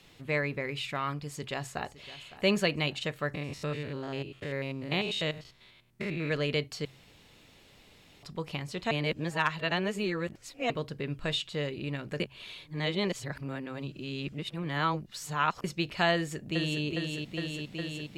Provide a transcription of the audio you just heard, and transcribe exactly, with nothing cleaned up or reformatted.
very, very strong to suggest that things like night shift working, social light during night shift, related to multiple cancer types. And it was and this year was able to be pushed to, you know, the and now is because the the the